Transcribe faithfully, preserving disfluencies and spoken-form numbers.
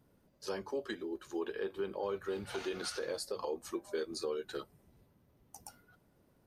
Sein Co-Pilot wurde Edwin Aldrin, für den es der erste Raumflug werden sollte.